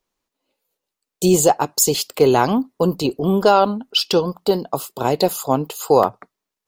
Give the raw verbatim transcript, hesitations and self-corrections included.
Diese Absicht gelang und die Ungarn stürmten auf breiter Front vor.